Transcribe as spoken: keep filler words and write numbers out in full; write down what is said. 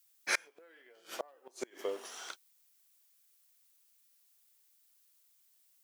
There you go. All right, we'll see you, folks.